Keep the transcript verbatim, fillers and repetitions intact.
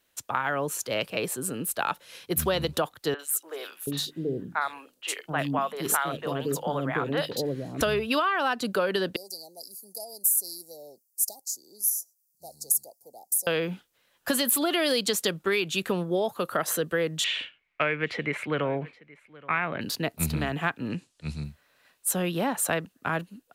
spiral staircases and stuff. It's where the doctors lived, um, like while the asylum building's all around it. So you are allowed to go to the building and like you can go and see the statues that just got put up. So, because it's literally just a bridge, you can walk across the bridge over to this little, to this little island next mm-hmm. to Manhattan. Mm-hmm. So yes, I I